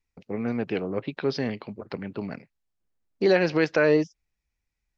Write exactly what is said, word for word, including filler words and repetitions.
Patrones meteorológicos en el comportamiento humano. Y la respuesta es